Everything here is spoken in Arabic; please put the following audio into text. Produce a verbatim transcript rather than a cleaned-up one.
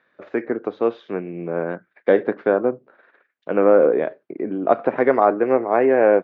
أفتكر طشاش من حكايتك فعلًا، أنا ب يع الأكتر حاجة معلّمة معايا